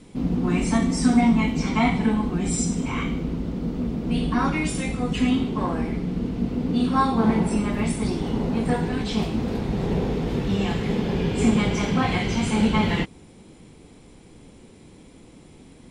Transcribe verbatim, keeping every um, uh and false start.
외선 순항열차가 들어오고 있습니다. The Outer Circle Train for Ewha Women's University is approaching. 이 역은 승강장과 열차 사이가 넓